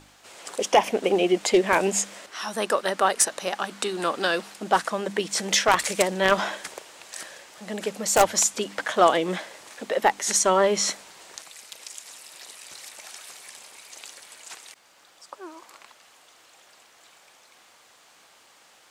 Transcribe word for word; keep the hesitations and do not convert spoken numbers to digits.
which definitely needed two hands. How they got their bikes up here, I do not know. I'm back on the beaten track again now. I'm going to give myself a steep climb, a bit of exercise. Squirrel.